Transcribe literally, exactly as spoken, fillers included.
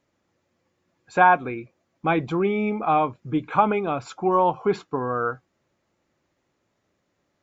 Sadly, my dream of becoming a squirrel whisperer